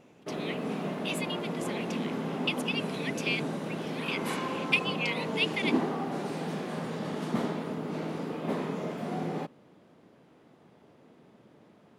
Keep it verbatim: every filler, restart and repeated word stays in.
Time isn't even design time. It's getting content from clients. And you don't think that it...